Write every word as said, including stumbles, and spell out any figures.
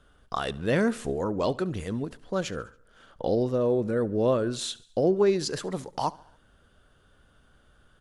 I therefore welcomed him with pleasure, although there was always a sort of awkward